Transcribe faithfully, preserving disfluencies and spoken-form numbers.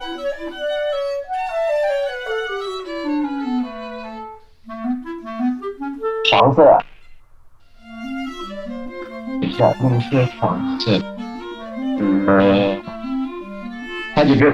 黄色。等一下，那个是黄色。嗯，它就是